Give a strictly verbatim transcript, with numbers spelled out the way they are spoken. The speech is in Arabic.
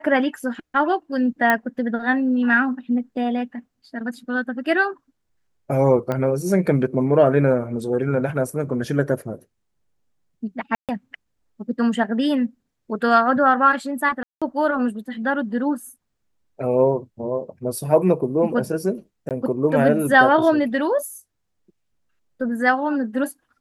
فاكرة ليك صحابك وانت كنت بتغني معاهم احنا التلاتة شربات شوكولاتة فاكرهم؟ اه احنا اساسا كان بيتنمروا علينا واحنا صغيرين لان احنا اساسا كنا شله تافهه. ده حقيقة. وكنتوا مشاغبين وتقعدوا أربعة وعشرين ساعة تلعبوا كورة ومش بتحضروا الدروس. اه اه احنا صحابنا كلهم وكنتوا اساسا كان كلهم عيال بتاعت تزوغوا من اشراف. الدروس. كنتوا بتزوغوا من الدروس